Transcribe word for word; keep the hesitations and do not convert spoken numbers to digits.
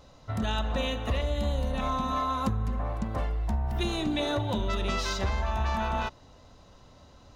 Da pedreira vi meu orixá.